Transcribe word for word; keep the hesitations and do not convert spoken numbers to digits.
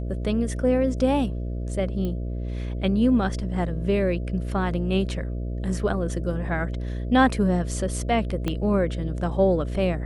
"The thing is clear as day," said he, "and you must have had a very confiding nature, as well as a good heart, not to have suspected the origin of the whole affair.